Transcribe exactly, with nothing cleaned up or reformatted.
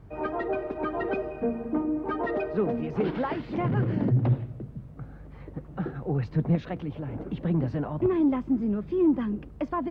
So, wir sind gleich, Herr. Oh, es tut mir schrecklich leid. Ich bringe das in Ordnung. Nein, lassen Sie nur. Vielen Dank. Es war